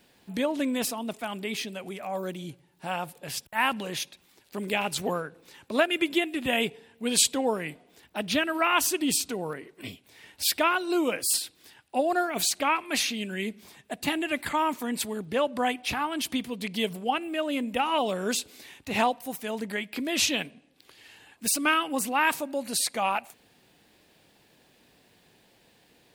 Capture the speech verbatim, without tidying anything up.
building this on the foundation that we already have established from God's word. But let me begin today with a story, a generosity story. Scott Lewis, owner of Scott Machinery, attended a conference where Bill Bright challenged people to give one million dollars to help fulfill the Great Commission. This amount was laughable to Scott.